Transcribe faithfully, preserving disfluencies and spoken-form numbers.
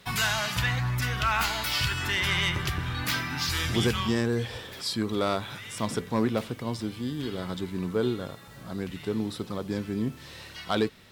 Vous êtes bien sur la cent sept point huit, la fréquence de vie, la radio Vie Nouvelle. Amis auditeurs, nous vous souhaitons la bienvenue à l'écoute